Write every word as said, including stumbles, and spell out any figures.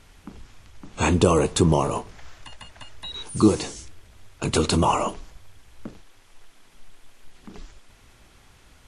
Pandora tomorrow. Good. Until tomorrow.